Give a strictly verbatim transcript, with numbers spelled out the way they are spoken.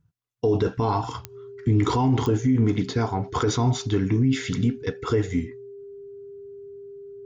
Au départ, une grande revue militaire en présence de Louis-Philippe est prévue.